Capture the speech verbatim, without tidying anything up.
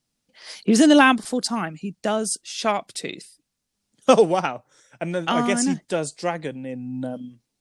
He was in The Land Before Time. He does Sharptooth. Oh, wow. And then oh, I guess I he does Dragon in... Um...